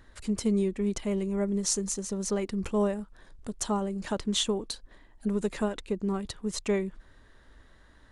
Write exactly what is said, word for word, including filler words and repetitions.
continued retailing reminiscences of his late employer, but Tarling cut him short, and with a curt good night withdrew.